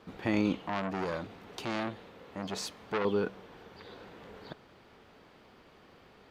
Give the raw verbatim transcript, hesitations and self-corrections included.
paint on the uh, can and just spilled it.